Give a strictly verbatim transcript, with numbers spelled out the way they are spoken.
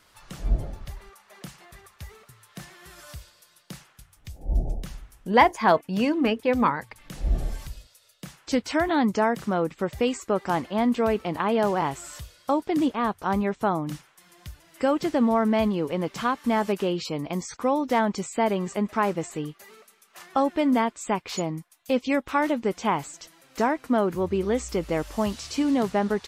Let's help you make your mark. To turn on dark mode for Facebook on Android and iOS, open the app on your phone. Go to the More menu in the top navigation and scroll down to Settings and Privacy. Open that section. If you're part of the test, dark mode will be listed there. Point two November